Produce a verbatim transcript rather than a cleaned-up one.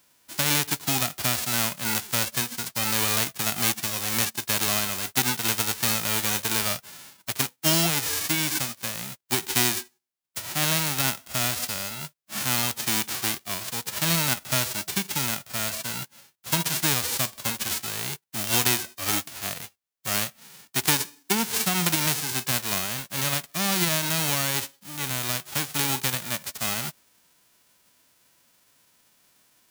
failure to call that person out in the first instance when they were late to that meeting, or they missed a deadline, or they didn't deliver the thing that they were going to deliver, I can always see something which is telling that person how to treat us, or telling that person, teaching that person, consciously or subconsciously, what is okay, right? Because if somebody misses a deadline and you're like, oh yeah, no worries, you know, like hopefully we'll get it next time,